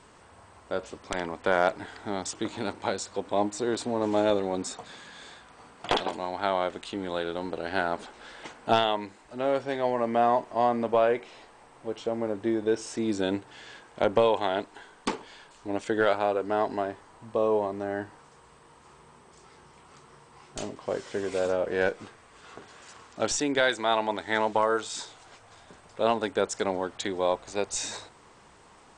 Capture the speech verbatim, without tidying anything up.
that's the plan with that. Uh, speaking of bicycle pumps, there's one of my other ones. I don't know how I've accumulated them, but I have. Um, another thing I want to mount on the bike, which I'm going to do this season, I bow hunt. I want to figure out how to mount my bow on there. I haven't quite figured that out yet. I've seen guys mount them on the handlebars, but I don't think that's going to work too well because that's